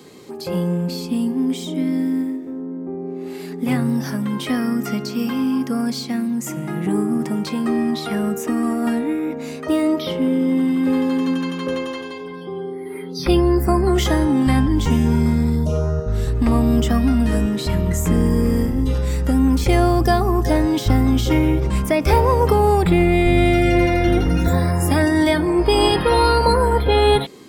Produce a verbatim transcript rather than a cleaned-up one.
进行时，两行就字几多相似，如同今宵昨日念之。清风尚难止，梦中仍相思。等秋高看山时，再谈故知。三两笔墨墨去。